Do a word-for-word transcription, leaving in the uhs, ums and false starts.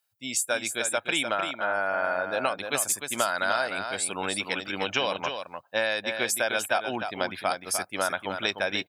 Di questa prima, prima uh, no, di questa no, settimana, settimana, in questo lunedì che è il primo giorno, giorno eh, di questa eh, in realtà ultima, ultima di fatto settimana, settimana completa, completa